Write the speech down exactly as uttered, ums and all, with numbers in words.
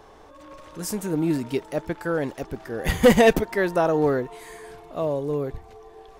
Listen to the music get epicer and epicer. Epicer is not a word. Oh, Lord.